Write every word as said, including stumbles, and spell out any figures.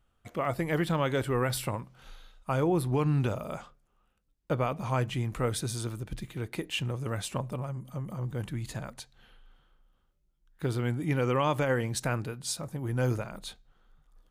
But I think every time I go to a restaurant, I always wonder about the hygiene processes of the particular kitchen of the restaurant that I'm I'm, I'm going to eat at. Because, I mean, you know, there are varying standards. I think we know that.